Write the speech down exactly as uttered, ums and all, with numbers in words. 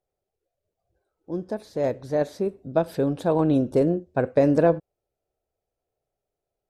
Un tercer exèrcit va fer un segon intent per prendre Boulogne.